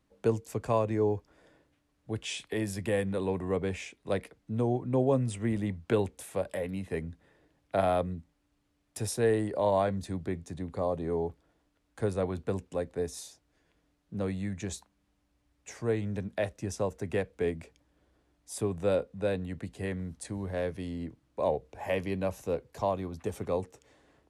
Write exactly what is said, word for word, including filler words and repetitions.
built for cardio, which is, again, a load of rubbish. Like, no no one's really built for anything. Um, to say, oh, I'm too big to do cardio because I was built like this. No, you just trained and ate yourself to get big so that then you became too heavy, oh, heavy enough that cardio was difficult.